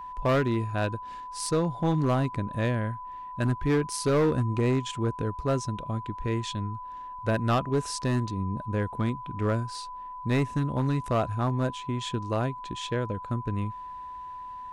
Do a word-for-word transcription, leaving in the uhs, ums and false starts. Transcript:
party had so homelike an air, and appeared so engaged with their pleasant occupation, that notwithstanding their quaint dress, Nathan only thought how much he should like to share their company.